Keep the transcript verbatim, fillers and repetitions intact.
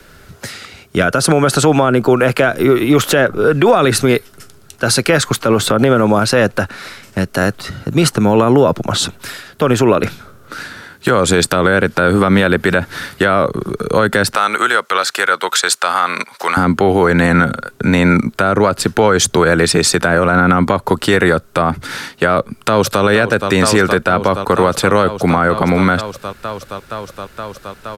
Ja tässä mun mielestä summaa niin kuin ehkä just se dualismi tässä keskustelussa on nimenomaan se, että, että, että, että mistä me ollaan luopumassa. Toni, sulla oli. Joo, siis tämä oli erittäin hyvä mielipide. Ja oikeastaan ylioppilaskirjoituksistahan, kun hän puhui, niin, niin tämä ruotsi poistui, eli siis sitä ei ole enää pakko kirjoittaa. Ja taustalle jätettiin silti tämä pakko ruotsi roikkumaan, joka mun mielestä...